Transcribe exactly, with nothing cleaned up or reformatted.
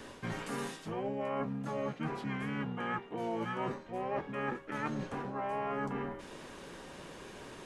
So I'm not a teammate or your partner in crime.